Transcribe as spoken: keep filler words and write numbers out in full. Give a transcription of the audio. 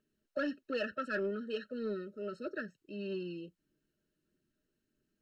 pues pudieras pasar unos días con, con nosotras y